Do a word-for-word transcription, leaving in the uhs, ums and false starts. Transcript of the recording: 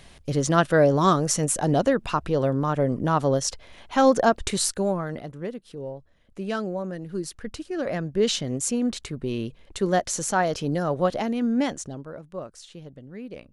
It is not very long since another popular modern novelist held up to scorn and ridicule the young woman whose particular ambition seemed to be to let society know what an immense number of books she had been reading.